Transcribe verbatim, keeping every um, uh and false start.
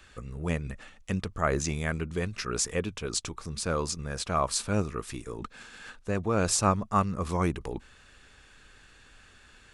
When enterprising and adventurous editors took themselves and their staffs further afield, there were some unavoidable